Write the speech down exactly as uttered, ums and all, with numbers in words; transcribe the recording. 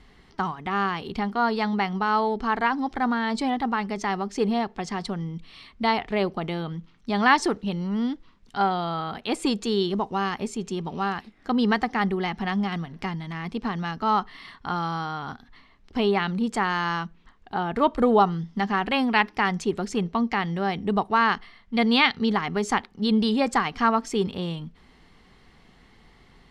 ต่อได้ทั้งก็ยังแบ่งเบาภาระงบประมาณช่วยรัฐบาลกระจายวัคซีนให้กับประชาชนได้เร็วกว่าเดิมอย่างล่าสุดเห็นเอ่อ เอส ซี จี ก็บอกว่า เอส ซี จี บอกว่าก็มีมาตรการดูแลพนักงานเหมือนกันนะนะที่ผ่านมาก็เอ่อพยายามที่จะรวบรวมนะคะเร่งรัดการฉีดวัคซีนป้องกันด้วยโดยบอกว่าเดือนนี้มีหลายบริษัทยินดีที่จะจ่ายค่าวัคซีนเอง